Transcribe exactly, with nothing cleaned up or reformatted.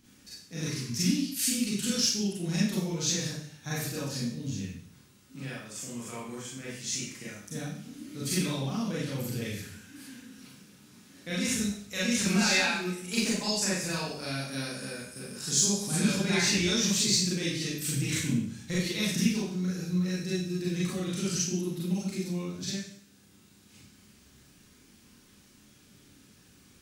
En dat ik drie, vier keer terugspoelt om hem te horen zeggen, hij vertelt geen onzin. Ja, dat vond mevrouw Borst een beetje ziek, ja. Ja, dat vinden we allemaal een beetje overdreven. Er ligt een... Er ligt een nou ja, ik heb altijd wel uh, uh, uh, gezocht... Maar nog een beetje serieus of is het een beetje verdicht doen? Heb je echt drie keer op de, de, de recorder teruggespoeld om het nog een keer te horen zeggen?